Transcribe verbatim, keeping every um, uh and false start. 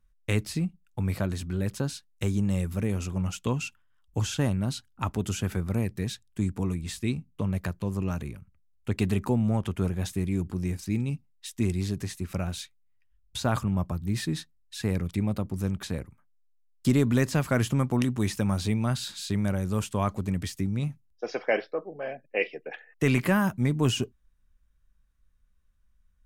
Έτσι, ο Μιχάλης Μπλέτσας έγινε ευρέως γνωστός ως ένας από τους εφευρέτες του υπολογιστή των εκατό δολαρίων. Το κεντρικό μότο του εργαστηρίου που διευθύνει στηρίζεται στη φράση «Ψάχνουμε απαντήσεις σε ερωτήματα που δεν ξέρουμε». Κύριε Μπλέτσα, ευχαριστούμε πολύ που είστε μαζί μας σήμερα εδώ στο Άκου την Επιστήμη. Σας ευχαριστώ που με έχετε. Τελικά, μήπως